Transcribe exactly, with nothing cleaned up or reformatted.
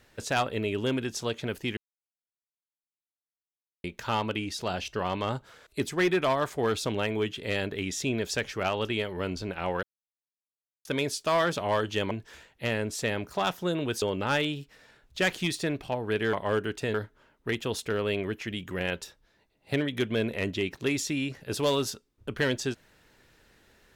It's out in a limited selection of theater. A comedy slash drama. It's rated R for some language and a scene of sexuality. It runs an hour. The main stars are Jim and Sam Claflin with Bill Nighy, Jack Houston, Paul Ritter, Arterton, Rachel Sterling, Richard E. Grant, Henry Goodman, and Jake Lacey, as well as appearances